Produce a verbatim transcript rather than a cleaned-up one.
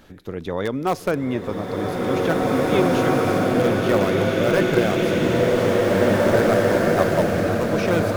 które działają nasennie, to natomiast w ilościach większych działają rekreacyjnie. Redaktor Rafał Nowosielski.